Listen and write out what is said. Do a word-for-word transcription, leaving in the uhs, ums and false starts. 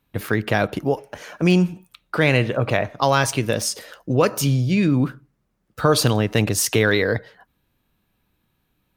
to freak out people. Well, I mean, granted, okay, I'll ask you this. What do you personally think is scarier?